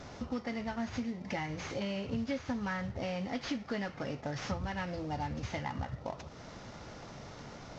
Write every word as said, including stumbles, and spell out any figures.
po talaga kasi guys, eh, in just a month and achieve ko na po ito. So maraming maraming salamat po.